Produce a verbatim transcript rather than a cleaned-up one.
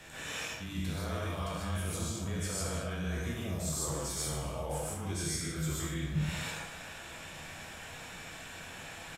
Die drei Parteien versuchen jetzt eine Regierungskoalition auf Bundesebene zu bilden.